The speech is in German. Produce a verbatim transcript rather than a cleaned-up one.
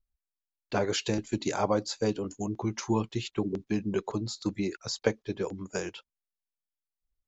Dargestellt wird die Arbeitswelt und Wohnkultur, Dichtung und bildende Kunst sowie Aspekte der Umwelt.